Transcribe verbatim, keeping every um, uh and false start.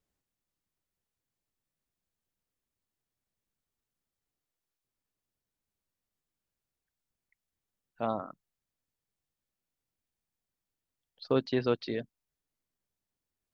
हाँ, सोचिए सोचिए।